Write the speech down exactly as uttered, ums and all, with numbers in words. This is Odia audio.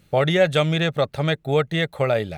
ପଡ଼ିଆ ଜମିରେ ପ୍ରଥମେ କୂଅଟିଏ ଖୋଳାଇଲା ।